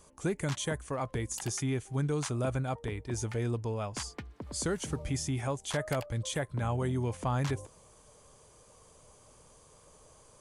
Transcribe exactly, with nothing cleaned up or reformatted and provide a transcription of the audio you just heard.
Click on Check for updates to see if Windows eleven update is available, else search for P C Health Checkup and check now, where you will find if